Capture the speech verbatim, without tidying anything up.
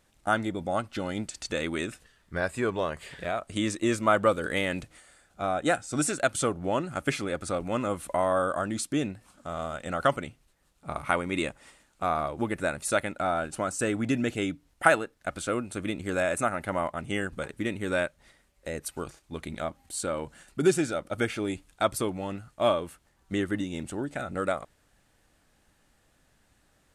I'm Gabe LeBlanc, joined today with... Matthew LeBlanc. Yeah, he is my brother. And uh, yeah, so this is episode one, officially episode one of our, our new spin uh, in our company, uh, Highway Media. Uh, we'll get to that in a second. I uh, just want to say we did make a pilot episode, so if you didn't hear that, it's not going to come out on here, but if you didn't hear that, it's worth looking up. So, but this is uh, officially episode one of Mere Video Games, where we kind of nerd out.